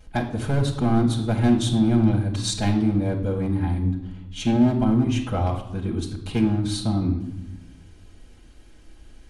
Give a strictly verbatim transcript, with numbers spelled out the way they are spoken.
At the first glance of the handsome young lad standing there bow in hand, she knew by witchcraft that it was the king's son.